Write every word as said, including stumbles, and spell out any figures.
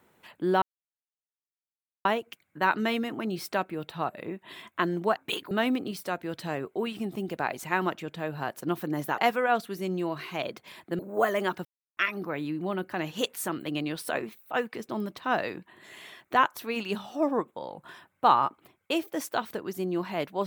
Like that moment when you stub your toe, and what big moment you stub your toe, all you can think about is how much your toe hurts. And often there's that whatever else was in your head, the welling up of anger, you want to kind of hit something and you're so focused on the toe. That's really horrible. But if the stuff that was in your head was